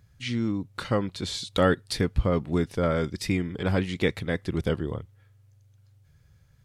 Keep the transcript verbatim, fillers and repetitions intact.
Did you come to start TipHub with uh, the team, and how did you get connected with everyone?